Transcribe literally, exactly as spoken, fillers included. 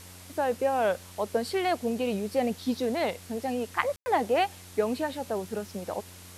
시설별 어떤 실내 공기를 유지하는 기준을 굉장히 간단하게 명시하셨다고 들었습니다.